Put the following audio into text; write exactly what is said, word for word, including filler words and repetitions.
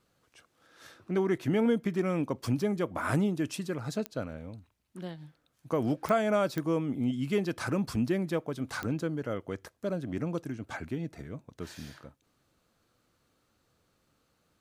그렇죠. 근데 우리 김영민 피디는 그러니까 분쟁 지역 많이 이제 취재를 하셨잖아요. 네. 그러니까 우크라이나 지금 이게 이제 다른 분쟁 지역과 좀 다른 점이랄까요? 특별한 점 이런 것들이 좀 발견이 돼요? 어떻습니까?